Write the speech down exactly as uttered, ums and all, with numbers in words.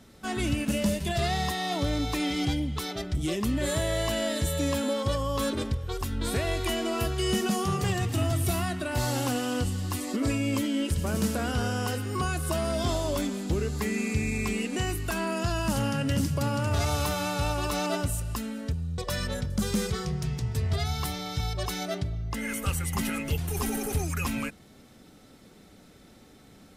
Libre creo en ti y en este amor se quedó a kilómetros atrás. Mis fantasmas hoy por fin están en paz. Estás escuchando pura